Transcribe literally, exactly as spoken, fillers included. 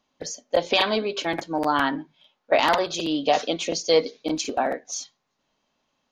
The family returned to Milan, where Aligi got interested into art.